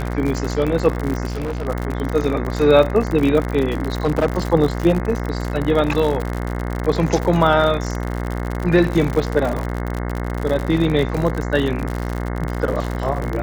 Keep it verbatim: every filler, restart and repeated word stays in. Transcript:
optimizaciones, optimizaciones a las consultas de las bases de datos, debido a que los contratos con los clientes pues están llevando pues un poco más del tiempo esperado. Pero a ti dime, ¿cómo te está yendo tu trabajo? Ah,